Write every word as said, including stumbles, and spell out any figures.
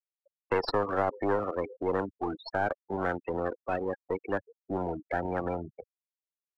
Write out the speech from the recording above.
Esos rápidos requieren pulsar y mantener varias teclas simultáneamente.